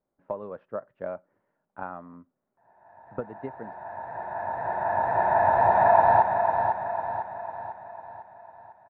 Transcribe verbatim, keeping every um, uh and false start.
follow a structure, um, but the difference.